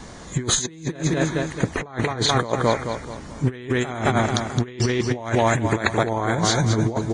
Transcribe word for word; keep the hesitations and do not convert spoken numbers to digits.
you'll see that the plug has got, got red, um, red, red, white and black wires, and the